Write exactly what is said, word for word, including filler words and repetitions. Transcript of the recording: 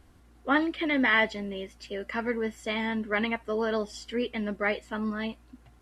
One can imagine these two, covered with sand, running up the little street in the bright sunlight.